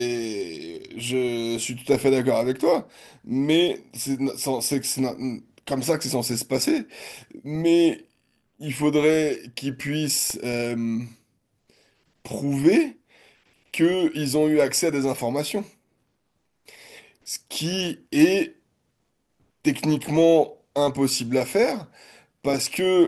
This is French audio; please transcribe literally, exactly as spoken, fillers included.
Et je suis tout à fait d'accord avec toi, mais c'est c'est que c'est comme ça que c'est censé se passer. Mais il faudrait qu'ils puissent euh, prouver qu'ils ont eu accès à des informations. Ce qui est techniquement impossible à faire parce que